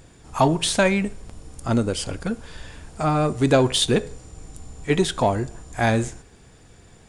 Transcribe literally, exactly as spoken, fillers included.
outside another circle uh, without slip, it is called as